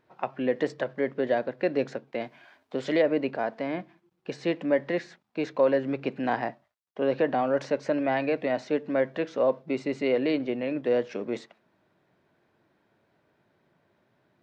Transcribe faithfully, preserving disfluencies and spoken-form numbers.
आप latest update पे जा कर के देख सकते हैं। तो इसलिए अभी दिखाते हैं कि सीट मैट्रिक्स किस कॉलेज में कितना है। तो देखिए डाउनलोड सेक्शन में आएंगे तो यहाँ seat matrix of B C C L E engineering दो हज़ार चौबीस